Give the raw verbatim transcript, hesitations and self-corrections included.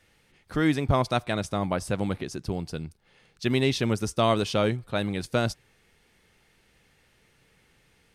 Cruising past Afghanistan by seven wickets at Taunton, Jimmy Neesham was the star of the show, claiming his first